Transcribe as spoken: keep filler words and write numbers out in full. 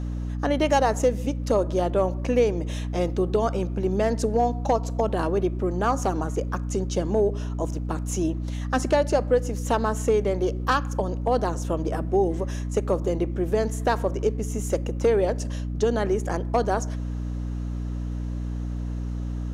And they got that say Victor Giadon claim and to don't implement one court order where they pronounce him as the acting chairman of the party. And security operative Sama say then they act on orders from the above, sake of then they prevent staff of the A P C secretariat, journalists and others